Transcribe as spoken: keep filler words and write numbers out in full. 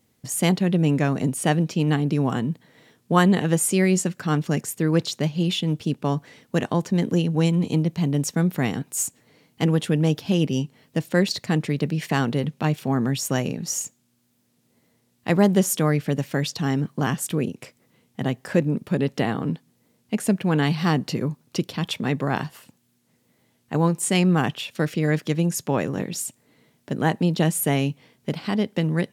Santo Domingo in seventeen ninety-one, one of a series of conflicts through which the Haitian people would ultimately win independence from France, and which would make Haiti the first country to be founded by former slaves. I read this story for the first time last week, and I couldn't put it down, except when I had to, to catch my breath. I won't say much for fear of giving spoilers, but let me just say that had it been written